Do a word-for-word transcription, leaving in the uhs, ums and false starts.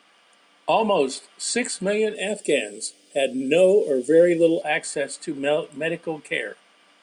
Almost six million Afghans had no or very little access to medical care.